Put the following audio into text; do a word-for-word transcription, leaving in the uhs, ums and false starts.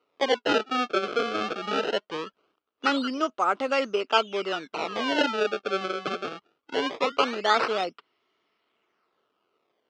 ನಂಗೆ ಇನ್ನೂ ಪಾಠಗಳು ಬೇಕಾಗ್ಬೋದು ಅಂತ ನಂಗೆ ಸ್ವಲ್ಪ ನಿರಾಶೆ ಆಯ್ತು.